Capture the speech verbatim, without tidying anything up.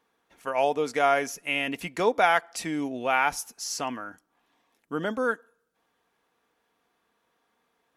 for all those guys. And if you go back to last summer, remember